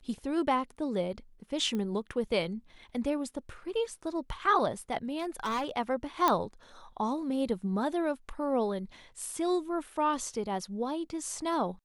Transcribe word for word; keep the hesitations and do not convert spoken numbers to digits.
He threw back the lid, the fisherman looked within, and there was the prettiest little palace that man's eye ever beheld, all made of mother of pearl and silver frosted as white as snow.